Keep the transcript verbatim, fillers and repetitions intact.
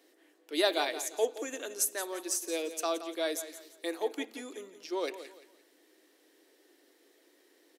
But yeah, guys, hopefully you did understand what I just uh, told you guys, and hope you do enjoy it.